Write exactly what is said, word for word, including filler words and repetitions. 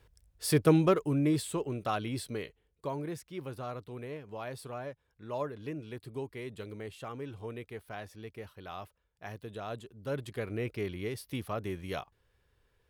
ستمبر انیس سو انتالیس میں، کانگریس کی وزارتوں نے وائسرائے لارڈ لنلیتھگو کے جنگ میں شامل ہونے کے فیصلے کے خلاف احتجاج درج کرنے کے لیے استعفیٰ دے دیا۔